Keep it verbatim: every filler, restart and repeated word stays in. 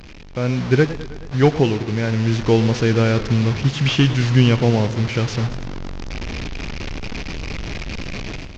Ben direkt yok olurdum yani müzik olmasaydı hayatımda. Hiçbir şey düzgün yapamazdım şahsen.